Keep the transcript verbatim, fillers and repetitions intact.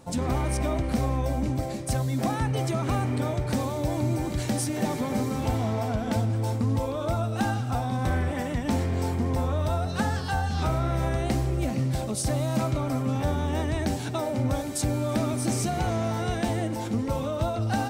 Your hearts go cold. Tell me, why did your heart go cold? Said I'm gonna run, run, run, yeah. Oh, said I'm gonna run, oh, run towards the sun, run.